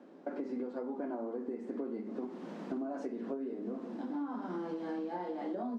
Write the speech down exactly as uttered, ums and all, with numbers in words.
Que si los hago ganadores de este proyecto, no me van a seguir jodiendo. Ay, ay, ay, Alonso.